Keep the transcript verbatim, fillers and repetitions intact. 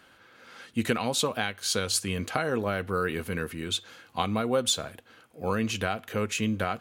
You can also access the entire library of interviews on my website, orange dot coaching dot